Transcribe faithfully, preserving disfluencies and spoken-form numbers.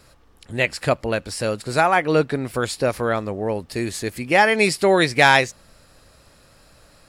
next couple episodes, because I like looking for stuff around the world too. So if you got any stories, guys,